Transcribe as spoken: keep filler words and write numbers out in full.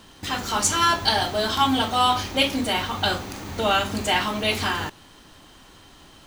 ค่ะขอทราบเบอร์ห้องแล้วก็เลขกุญแจห้องตัวกุญแจห้องด้วยค่ะ